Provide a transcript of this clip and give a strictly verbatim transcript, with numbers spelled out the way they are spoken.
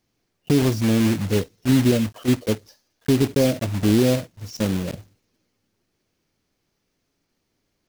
He was named the Indian Cricket Cricketer of the Year the same year.